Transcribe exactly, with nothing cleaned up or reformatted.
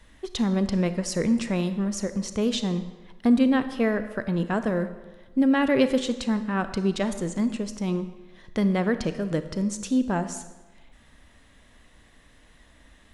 Determined to make a certain train from a certain station, and do not care for any other, no matter if it should turn out to be just as interesting, then never take a Lipton's tea bus.